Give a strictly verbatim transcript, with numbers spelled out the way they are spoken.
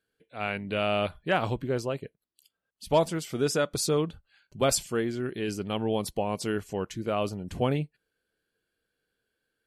And uh, yeah, I hope you guys like it. Sponsors for this episode. West Fraser is the number one sponsor for two thousand twenty.